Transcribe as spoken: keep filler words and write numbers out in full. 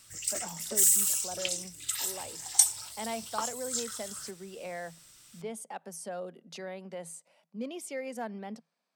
but also decluttering life. And I thought it really made sense to re-air this episode during this mini-series on mental